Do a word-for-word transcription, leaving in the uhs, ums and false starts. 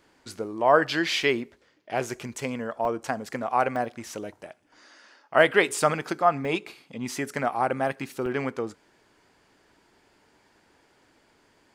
the larger shape as the container all the time. It's going to automatically select that. All right, great. So I'm going to click on make, and you see it's going to automatically fill it in with those